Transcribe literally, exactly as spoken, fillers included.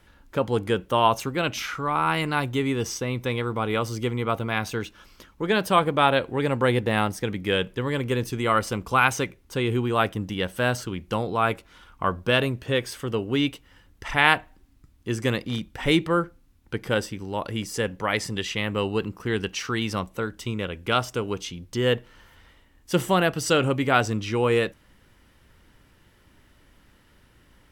a couple of good thoughts. We're going to try and not give you the same thing everybody else is giving you about the Masters. We're going to talk about it. We're going to break it down. It's going to be good. Then we're going to get into the R S M Classic, tell you who we like in D F S, who we don't like, our betting picks for the week. Pat is going to eat paper because he lo- he said Bryson DeChambeau wouldn't clear the trees on thirteen at Augusta, which he did. It's a fun episode. Hope you guys enjoy it.